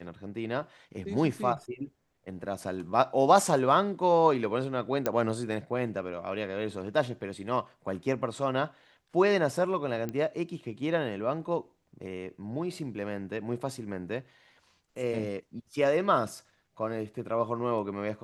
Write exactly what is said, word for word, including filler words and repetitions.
en Argentina, es sí, muy sí, fácil. Sí. Entras al o vas al banco y lo pones en una cuenta, bueno, no sé si tenés cuenta, pero habría que ver esos detalles, pero si no, cualquier persona pueden hacerlo con la cantidad X que quieran en el banco eh, muy simplemente, muy fácilmente. Eh, sí. Y si además, con este trabajo nuevo que me voy a